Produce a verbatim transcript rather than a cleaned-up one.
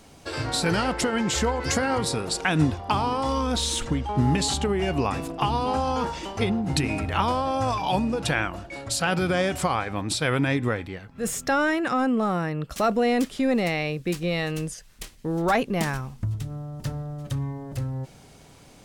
Sinatra in short trousers, and ah, sweet mystery of life. Ah, indeed. Ah, on the town. Saturday at five on Serenade Radio. The Stein Online Clubland Q and A begins right now.